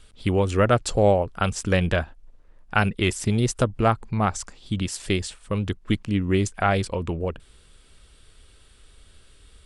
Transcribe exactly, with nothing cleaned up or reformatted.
He was rather tall and slender, and a sinister black mask hid his face from the quickly raised eyes of the warden.